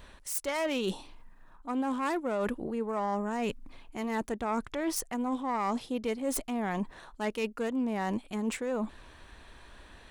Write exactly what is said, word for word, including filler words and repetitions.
Steady! On the high road we were all right, and at the doctor's and the hall he did his errand like a good man and true.